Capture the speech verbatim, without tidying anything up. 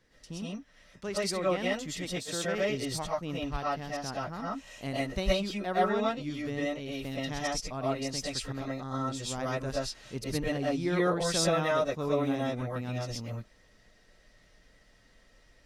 team. The place, place to go again to take, take a survey is talk clean podcast dot com. And, and thank you, everyone. You've been a fantastic audience. Thanks for coming on this ride with us. It's, it's been, been a year or so now that Chloe and I have been working on this.